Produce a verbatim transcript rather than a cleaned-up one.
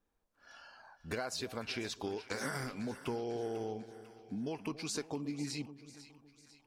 Grazie Francesco, molto, molto giusto e condivisibile.